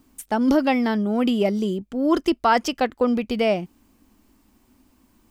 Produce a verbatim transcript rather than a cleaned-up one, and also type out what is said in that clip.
ಸ್ತಂಭಗಳ್ನ ನೋಡಿ ಅಲ್ಲಿ ಪೂರ್ತಿ ಪಾಚಿ ಕಟ್ಕೊಂಡ್ಬಿಟಿದೆ.